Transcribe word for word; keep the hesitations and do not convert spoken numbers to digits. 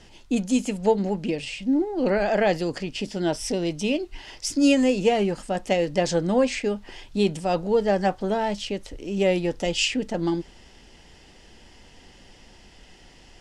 Идите в бомбоубежище. Ну, радио кричит у нас целый день с Ниной. Я ее хватаю даже ночью. Ей два года, она плачет. Я ее тащу там.